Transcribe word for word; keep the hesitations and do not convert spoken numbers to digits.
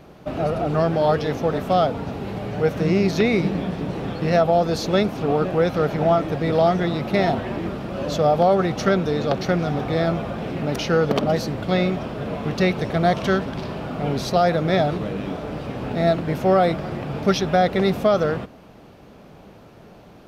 a, a normal R J forty-five. With the E Z, you have all this length to work with, or if you want it to be longer, you can. So I've already trimmed these. I'll trim them again, make sure they're nice and clean. We take the connector and we slide them in. And before I push it back any further,